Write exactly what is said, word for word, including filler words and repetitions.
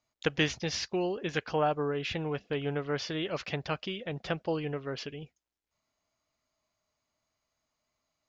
The business school is a collaboration with the University of Kentucky and Temple University.